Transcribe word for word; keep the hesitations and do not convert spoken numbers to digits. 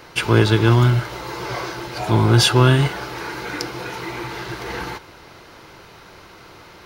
Which way is it going? It's going this way.